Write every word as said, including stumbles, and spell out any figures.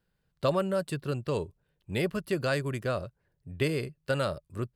తమన్నా చిత్రంతో నేపథ్య గాయకుడిగా డే తన వృత్తి.